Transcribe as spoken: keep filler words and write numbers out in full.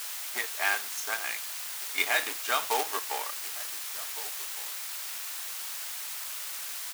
hit and sank. He had to jump overboard. He had to jump overboard.